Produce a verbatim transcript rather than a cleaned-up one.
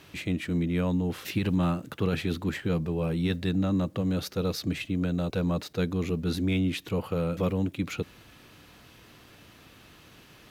dziesięć milionów. Firma, która się zgłosiła, była jedyna, natomiast teraz myślimy na temat tego, żeby zmienić trochę warunki przed